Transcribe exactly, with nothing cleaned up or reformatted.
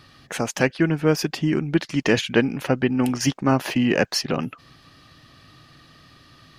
Texas Tech University und Mitglied der Studentenverbindung Sigma Phi Epsilon.